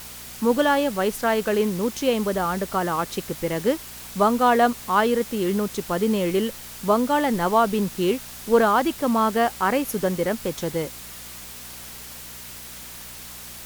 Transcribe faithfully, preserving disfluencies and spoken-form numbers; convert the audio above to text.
முகலாய வைஸ்ராய்களின் நூற்றி ஐம்பது ஆண்டுகால ஆட்சிக்குப் பிறகு, வங்காளம் ஆயிரத்தி எழுநூற்றி பதினேழில் வங்காள நவாபின் கீழ் ஒரு ஆதிக்கமாக அரை சுதந்திரம் பெற்றது.